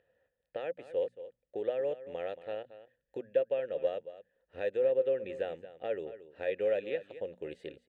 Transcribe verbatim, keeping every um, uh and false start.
তাৰ পিছত কোলাৰত মাৰাঠা, কুদ্দাপাৰ নবাব, হায়দৰাবাদৰ নিজাম আৰু হায়দৰ আলীয়ে শাসন কৰিছিল।